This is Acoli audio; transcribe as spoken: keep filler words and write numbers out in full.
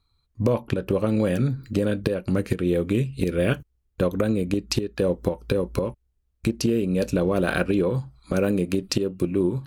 bok latuke angwen gin adek ma kiryeyogi i rek dok rangigi tye te opok te opok gitye i nget lawala aryo ma rangigi tye bulu